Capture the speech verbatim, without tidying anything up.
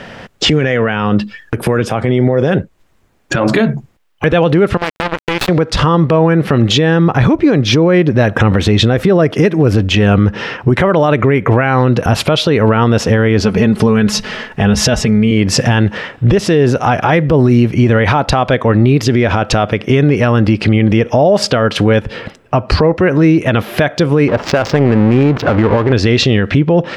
Q and A round. Look forward to talking to you more then. Sounds good. All right, that will do it for my conversation with Tom Bowen from Gem. I hope you enjoyed that conversation. I feel like it was a gem. We covered a lot of great ground, especially around this areas of influence and assessing needs. And this is, I, I believe, either a hot topic or needs to be a hot topic in the L and D community. It all starts with appropriately and effectively assessing the needs of your organization, your people,